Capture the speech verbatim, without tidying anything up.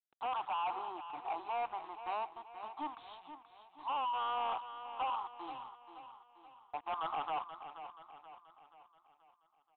طرف عليك الايام اللي فاتت بتمشي ماما تمضي كما الادق